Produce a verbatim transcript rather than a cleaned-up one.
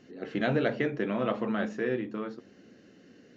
al final de la gente, ¿no? De la forma de ser y todo eso.